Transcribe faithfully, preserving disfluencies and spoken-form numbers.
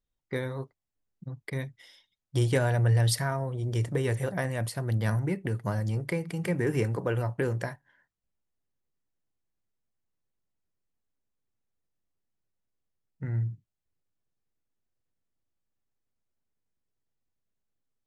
Ok, ok. Vậy giờ là mình làm sao? Vậy, vậy thì bây giờ theo anh làm sao mình nhận biết được gọi là những cái cái cái biểu hiện của bệnh học đường ta? Ừ.